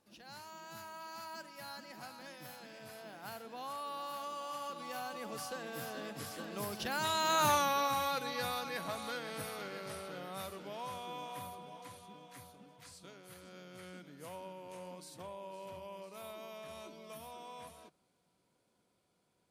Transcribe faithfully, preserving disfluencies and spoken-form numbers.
شار یعنی همه ارباب یعنی حسین نوکر یعنی همه ارباب حسین یا سار